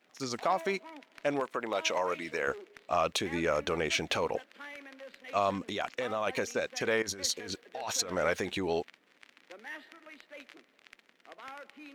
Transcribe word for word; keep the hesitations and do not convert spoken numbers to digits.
This is a coffee, and we're pretty much already there uh, to the uh, donation total. Um, yeah, and like I said, today's is, is awesome, and I think you will